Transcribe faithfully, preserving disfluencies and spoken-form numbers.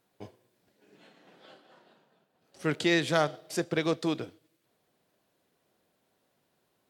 Porque já você pregou tudo.